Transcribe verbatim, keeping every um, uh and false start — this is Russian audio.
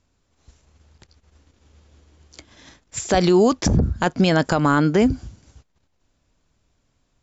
салют отмена команды